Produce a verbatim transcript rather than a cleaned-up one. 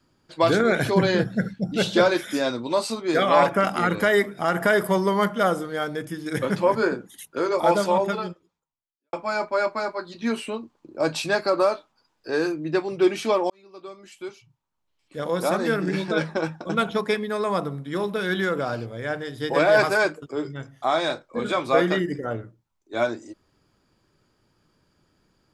Başka ülke oraya işgal etti yani. Bu nasıl bir Ya arka rahatlık böyle? arkayı arkayı kollamak lazım yani neticede. E tabii. Öyle ha- Adam saldırı atabil yapa yapa yapa yapa gidiyorsun. Ya Çin'e kadar. E, bir de bunun dönüşü var. On yılda dönmüştür. Ya o Yani sanıyorum yolda ondan çok emin olamadım. Yolda ölüyor galiba. Yani o, şeyden bir evet evet. hastalık. Ö- Aynen. Hocam zaten Öyleydi galiba. yani